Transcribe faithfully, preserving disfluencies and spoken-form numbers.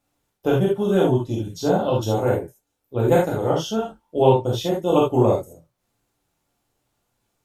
També podeu utilitzar el jarret, la llata grossa o el peixet de la culata.